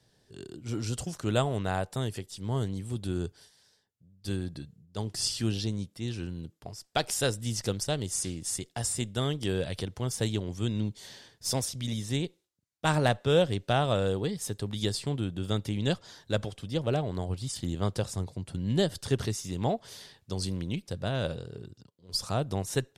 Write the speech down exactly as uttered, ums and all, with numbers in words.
je, je trouve que là, on a atteint effectivement un niveau de, de, de d'anxiogénité. Je ne pense pas que ça se dise comme ça, mais c'est, c'est assez dingue à quel point ça y est, on veut nous sensibiliser par la peur et par euh, ouais cette obligation de, de vingt et une heures. Là, pour tout dire, voilà, on enregistre, il est vingt heures cinquante-neuf très précisément. Dans une minute, ah bah, euh, on sera dans cette